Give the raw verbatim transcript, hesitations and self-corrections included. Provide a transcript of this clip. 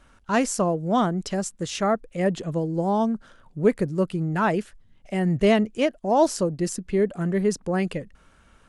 I saw one test the sharp edge of a long, wicked-looking knife, and then it also disappeared under his blanket.